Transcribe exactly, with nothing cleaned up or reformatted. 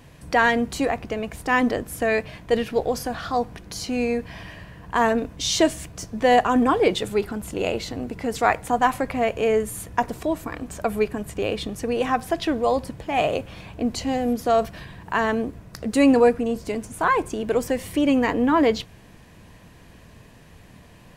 done to academic standards, so that it will also help to um, shift the, our knowledge of reconciliation, because right, South Africa is at the forefront of reconciliation, so we have such a role to play in terms of um, doing the work we need to do in society, but also feeding that knowledge.